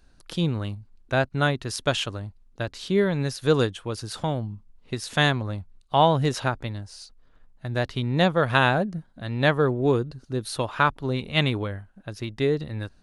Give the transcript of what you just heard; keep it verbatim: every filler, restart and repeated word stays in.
keenly, that night especially, that here in this village was his home, his family, all his happiness, and that he never had and never would live so happily anywhere as he did in the